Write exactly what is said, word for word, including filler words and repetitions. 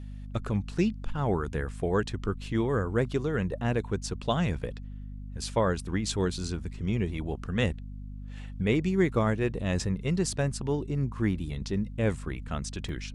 A complete power, therefore, to procure a regular and adequate supply of it, as far as the resources of the community will permit, may be regarded as an indispensable ingredient in every constitution.